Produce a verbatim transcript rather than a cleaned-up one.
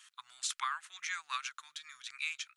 a most powerful geological denuding agent.